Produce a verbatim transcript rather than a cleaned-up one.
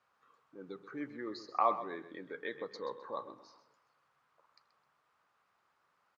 than the previous outbreak in the Equator province.